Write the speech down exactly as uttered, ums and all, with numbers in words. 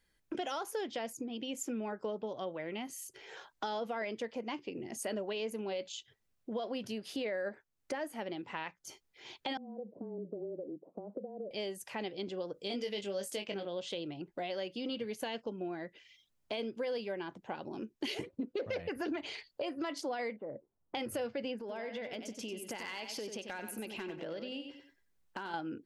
but also just maybe some more global awareness of our interconnectedness and the ways in which what we do here does have an impact. And a lot of times the way that we talk about it is kind of individualistic and a little shaming, right? Like, you need to recycle more, and really you're not the problem. Right. it's, a, it's much larger. And so for these larger entities to actually take on some accountability, um,